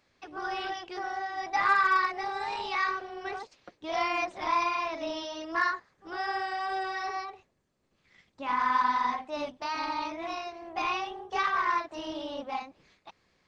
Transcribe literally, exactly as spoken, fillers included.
Güldanı yanmış gözleri mahmur. Katibenim ben katiben,